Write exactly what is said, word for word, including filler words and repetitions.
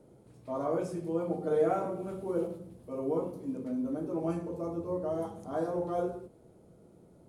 para ver si podemos crear una escuela, pero bueno, independientemente, lo más importante de todo, que haya, haya local